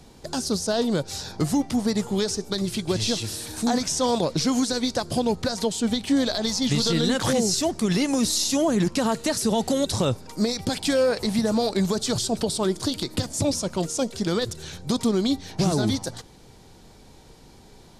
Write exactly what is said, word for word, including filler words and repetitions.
à Sausheim. Vous pouvez découvrir cette magnifique voiture. Alexandre, je vous invite à prendre place dans ce véhicule. Allez-y, je Mais vous donne le micro. J'ai l'impression que l'émotion et le caractère se rencontrent. Mais pas que, évidemment, une voiture cent pour cent électrique, quatre cent cinquante-cinq kilomètres d'autonomie. Je wow. vous invite